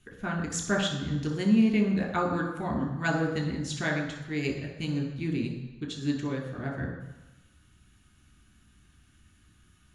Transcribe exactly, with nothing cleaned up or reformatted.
found expression in delineating the outward form rather than in striving to create a thing of beauty, which is a joy forever.